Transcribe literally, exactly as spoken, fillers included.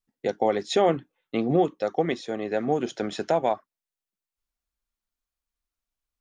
ja koalitsioon ning muuta komisjonide moodustamise tava.